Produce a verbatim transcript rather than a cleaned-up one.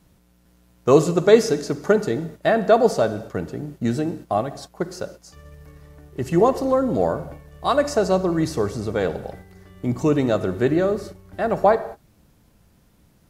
Those are the basics of printing and double-sided printing using Onyx QuickSets. If you want to learn more, Onyx has other resources available, including other videos and a white